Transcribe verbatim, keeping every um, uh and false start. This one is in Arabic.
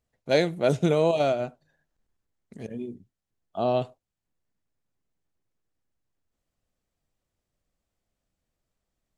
فاهم؟ فاللي هو يعني اه.